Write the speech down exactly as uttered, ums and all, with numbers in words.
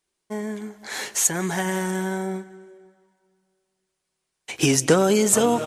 Somehow his door is open.